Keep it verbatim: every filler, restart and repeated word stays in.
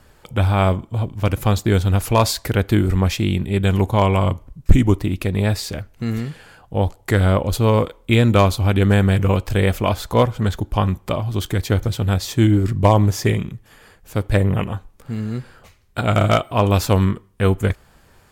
Det här, vad det fanns det ju en sån här flaskreturmaskin i den lokala bybutiken i Esse. Mm. Och, och så en dag så hade jag med mig då tre flaskor som jag skulle panta. Och så skulle jag köpa en sån här sur bamsing för pengarna. Mm. Uh, alla som är uppväxt